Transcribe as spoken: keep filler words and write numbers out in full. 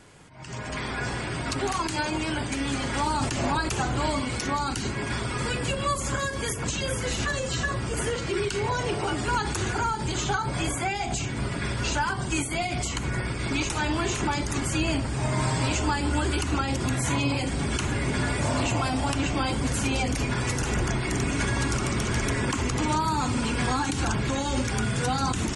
Doamne, ai milă de mine, Doamne, Maica Domnului, Doamne. Uite, mă, frate, cincizeci, șaizeci, șaptezeci de milioane păcate, frate, șaptezeci, șaptezeci. Nici mai mult și mai puțin, nici mai mult, nici mai puțin, nici mai mult, nici mai puțin. Doamne, Maica Domnului, Doamne.